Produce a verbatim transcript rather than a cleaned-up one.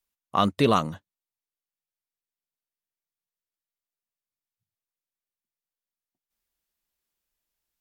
Antti Lang.